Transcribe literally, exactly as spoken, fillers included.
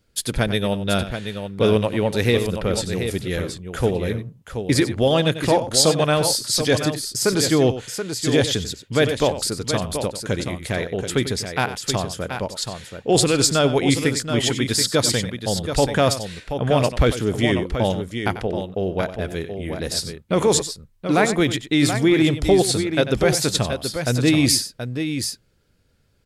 depending on, uh, depending on whether or not you want to hear from the person in your video calling. Is it wine o'clock? Someone else suggested. Send us your suggestions. redbox at the times dot co dot U K or tweet us at timesredbox. Also, let us know what you think we should be discussing on the podcast, and why not post a review on Apple or wherever you listen. Now, of course, language is really important at the best of times, and these